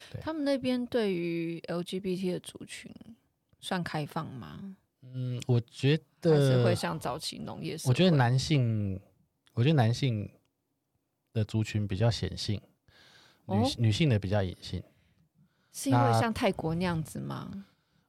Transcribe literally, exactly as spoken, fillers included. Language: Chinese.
他们那边对于 L G B T 的族群算开放吗？嗯，我觉得还是会像早期农业社会。我觉得男性，我觉得男性的族群比较显性，女、哦、女性的比较隐性。是因为像泰国那样子吗？